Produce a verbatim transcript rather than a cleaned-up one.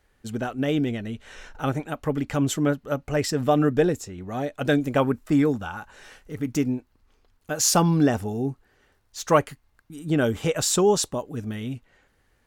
without naming any. And I think that probably comes from a, a place of vulnerability, right? I don't think I would feel that if it didn't, at some level, strike, you know, hit a sore spot with me.